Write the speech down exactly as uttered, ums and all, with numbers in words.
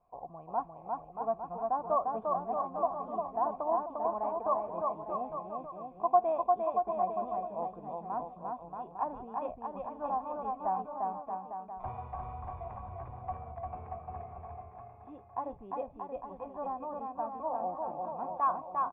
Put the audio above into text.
思います。ごがつのスタート、ぜひ皆さんもいいスタートを切ってもらえると嬉しいです。ここでここで最初にお送りします。アルフィーで星空のディスタンス。アルフィーで星空のディスタンスをお送りしました。